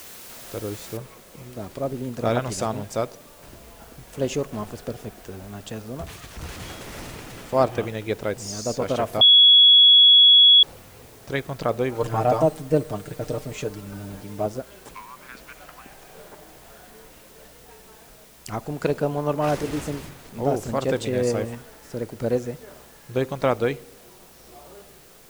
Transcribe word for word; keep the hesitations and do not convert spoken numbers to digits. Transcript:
teroristul. Da, probabil intră. Care nu s-a anunțat. Flash oricum a fost perfect în acea zonă. Foarte da. Bine Get Right. I-a dat toată rafa. trei contra doi vor mata. A ratat Delpan, cred că a tras un shot din, din bază. Acum cred că în mod normal ar trebui să, oh, da, să încerce bine, să recupereze. doi contra doi.